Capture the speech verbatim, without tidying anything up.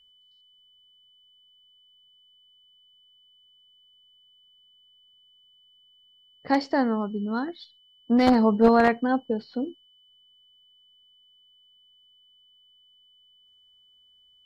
Kaç tane hobin var? Ne, hobi olarak ne yapıyorsun?